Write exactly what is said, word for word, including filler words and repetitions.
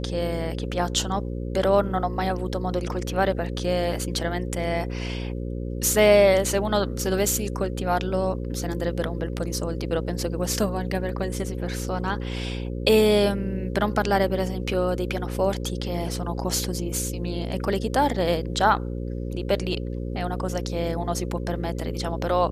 che, che piacciono, però non ho mai avuto modo di coltivare perché sinceramente se, se uno se dovessi coltivarlo se ne andrebbero un bel po' di soldi, però penso che questo valga per qualsiasi persona. E per non parlare per esempio dei pianoforti che sono costosissimi, e con le chitarre già di per lì è una cosa che uno si può permettere, diciamo, però